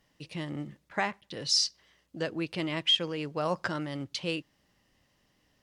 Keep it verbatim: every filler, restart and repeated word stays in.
we can practice, that we can actually welcome and take